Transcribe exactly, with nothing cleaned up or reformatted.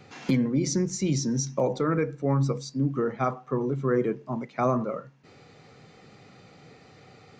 In recent seasons, alternative forms of snooker have proliferated on the calendar.